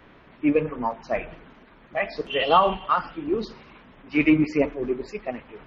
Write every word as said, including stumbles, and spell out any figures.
even from outside, right? So they allow us to use G D B C and O D B C connectivity.